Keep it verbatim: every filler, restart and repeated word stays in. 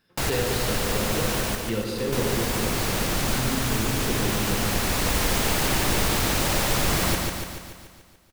I el seu